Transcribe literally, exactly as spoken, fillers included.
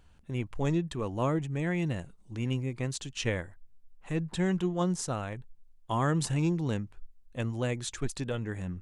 and he pointed to a large marionette leaning against a chair, head turned to one side, arms hanging limp, and legs twisted under him.